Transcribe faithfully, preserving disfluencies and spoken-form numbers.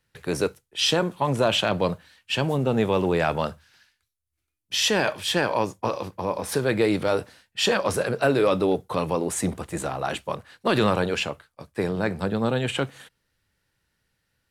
között sem hangzásában, sem mondani valójában, se, se a, a, a szövegeivel, se az előadókkal való szimpatizálásban. Nagyon aranyosak, tényleg nagyon aranyosak.